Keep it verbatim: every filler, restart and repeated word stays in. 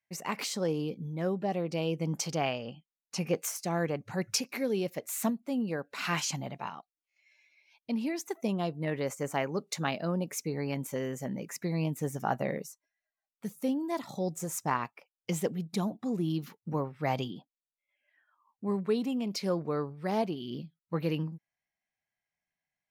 There's actually no better day than today to get started, particularly if it's something you're passionate about. And here's the thing I've noticed as I look to my own experiences and the experiences of others. The thing that holds us back is that we don't believe we're ready. We're waiting until we're ready. We're getting